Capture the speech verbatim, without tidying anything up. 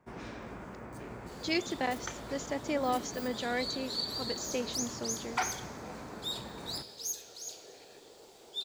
Due to this, the city lost a majority of its stationed soldiers.